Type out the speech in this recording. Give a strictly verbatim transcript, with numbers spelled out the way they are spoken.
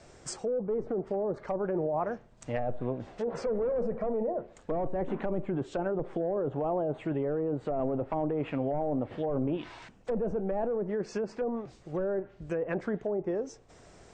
This whole basement floor is covered in water? Yeah, absolutely. And so where was it coming in? Well, it's actually coming through the center of the floor as well as through the areas uh, where the foundation wall and the floor meet. And does it matter with your system where the entry point is?